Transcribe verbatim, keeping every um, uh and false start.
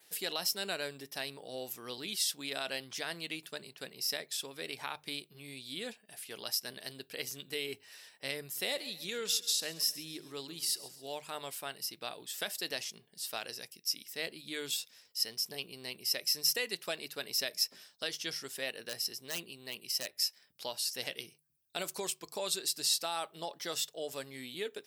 If you're listening around the time of release, we are in January twenty twenty-six, so a very happy new year if you're listening in the present day. Um, thirty years since the release of Warhammer Fantasy Battles fifth edition, as far as I could see. thirty years since nineteen ninety-six. Instead of twenty twenty-six, let's just refer to this as nineteen ninety-six plus thirty. And of course, because it's the start not just of a new year, but